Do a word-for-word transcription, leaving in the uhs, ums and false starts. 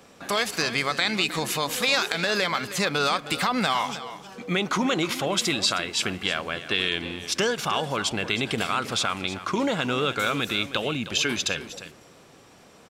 drøftede vi, hvordan vi kunne få flere af medlemmerne til at møde op de kommende år. Men kunne man ikke forestille sig, Svend Bjerg, at øh, stedet for afholdelsen af denne generalforsamling kunne have noget at gøre med det dårlige besøgstal?